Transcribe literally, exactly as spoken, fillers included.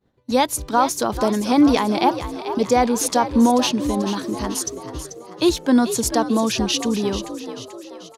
Jetzt brauchst du auf deinem Handy eine App, mit der du Stop-Motion-Filme machen kannst. Ich benutze Stop-Motion Studio.